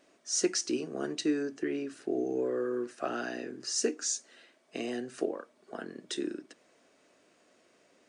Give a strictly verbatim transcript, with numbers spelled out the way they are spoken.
sixty. one, two, three, four, five, six, and four. one, two, three.